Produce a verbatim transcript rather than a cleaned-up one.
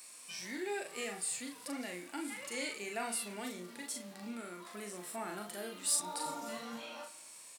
Jules, et ensuite on a eu un goûter, et là en ce moment il y a une petite boum pour les enfants à l'intérieur du centre.